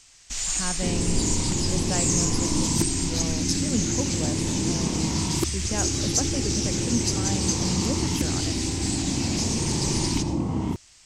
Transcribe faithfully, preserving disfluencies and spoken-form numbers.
having this diagnosis made me feel really hopeless and freaked out, especially because I couldn't find any literature on it.